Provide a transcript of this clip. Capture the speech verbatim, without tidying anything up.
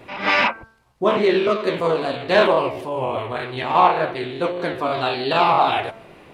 What are you looking for the devil for when you ought to be looking for the Lord?